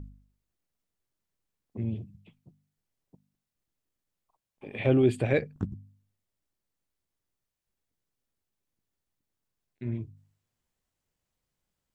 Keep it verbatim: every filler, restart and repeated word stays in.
مم. حلو يستحق. مم.